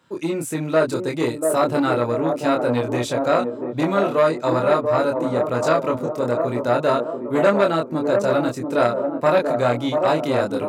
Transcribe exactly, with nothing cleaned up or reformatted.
ಇನ್ ಸಿಮ್ಲಾ ಜೊತೆಗೆ ಸಾಧನಾರವರು ಖ್ಯಾತ ನಿರ್ದೇಶಕ ಬಿಮಲ್ ರಾಯ್ ಅವರ ಭಾರತೀಯ ಪ್ರಜಾಪ್ರಭುತ್ವದ ಕುರಿತಾದ ವಿಡಂಬನಾತ್ಮಕ ಚಲನಚಿತ್ರ ಪರಖ್ಗಾಗಿ ಆಯ್ಕೆಯಾದರು.